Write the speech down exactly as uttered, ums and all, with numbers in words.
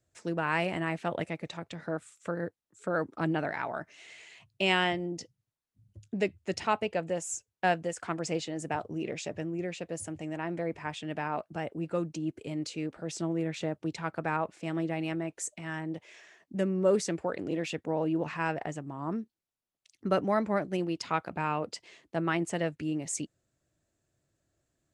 flew by, and I felt like I could talk to her for, for another hour. And the, the topic of this, of this conversation is about leadership, and leadership is something that I'm very passionate about, but we go deep into personal leadership. We talk about family dynamics and the most important leadership role you will have as a mom. But more importantly, we talk about the mindset of being a C E O.